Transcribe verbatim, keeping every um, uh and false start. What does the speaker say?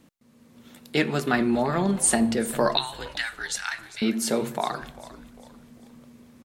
It was my moral incentive for all endeavors I've made so far.